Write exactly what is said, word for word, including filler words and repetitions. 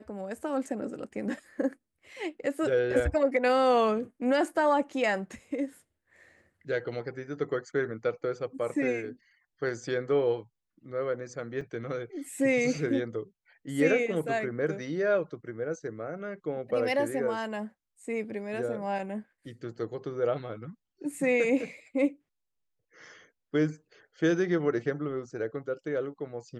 como, esta bolsa no es de la tienda. Eso, Ya, ya, eso ya. como que no, no ha estado aquí antes. Ya, como que a ti te tocó experimentar toda esa parte, Sí, pues siendo nueva en ese ambiente, ¿no? De qué está sí, sucediendo. ¿Y sí, era como tu primer exacto. día o tu primera semana, como para que Primera digas, semana, sí, primera ya, semana. y te tocó tu drama, ¿no? Sí. Pues fíjate que, por ejemplo, me gustaría contarte algo como